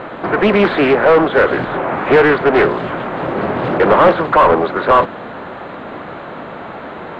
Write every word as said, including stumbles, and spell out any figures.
The B B C Home Service. Here is the news. In the House of Commons this afternoon.